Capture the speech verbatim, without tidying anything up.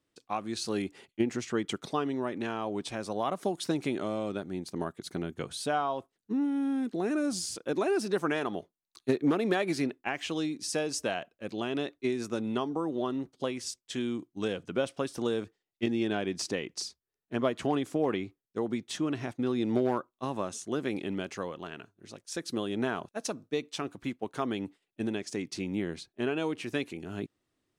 Obviously, interest rates are climbing right now, which has a lot of folks thinking, oh, that means the market's going to go south. Mm, Atlanta's Atlanta's a different animal. It, Money Magazine actually says that Atlanta is the number one place to live, the best place to live in the United States. And by twenty forty, there will be two and a half million more of us living in Metro Atlanta. There's like six million now. That's a big chunk of people coming in the next eighteen years. And I know what you're thinking. I